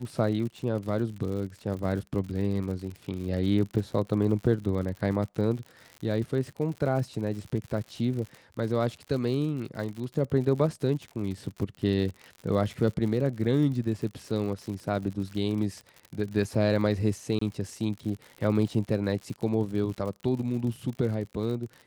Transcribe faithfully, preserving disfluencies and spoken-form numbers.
saiu, tinha vários bugs, tinha vários problemas, enfim, e aí o pessoal também não perdoa, né, cai matando, e aí foi esse contraste, né, de expectativa, mas eu acho que também a indústria aprendeu bastante com isso, porque eu acho que foi a primeira grande decepção, assim, sabe, dos games de- dessa era mais recente, assim, que realmente a internet se comoveu, tava todo mundo super hypando,